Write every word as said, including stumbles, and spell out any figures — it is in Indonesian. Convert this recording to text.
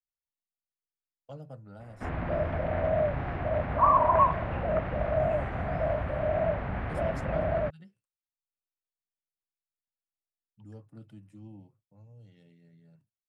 Oh, delapan belas. Oh iya iya. Terus maksimal berapa tadi? dua puluh tujuh. Oh iya iya iya.